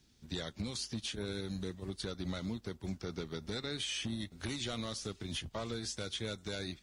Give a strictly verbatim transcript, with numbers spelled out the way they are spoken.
diagnostice evoluția din mai multe puncte de vedere și grija noastră principală este aceea de a-i